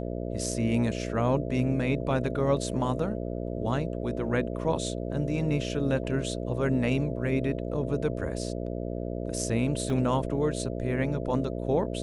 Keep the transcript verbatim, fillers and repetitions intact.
He's seeing a shroud being made by the girl's mother, white with a red cross and the initial letters of her name braided over the breast. The same soon afterwards appearing upon the corpse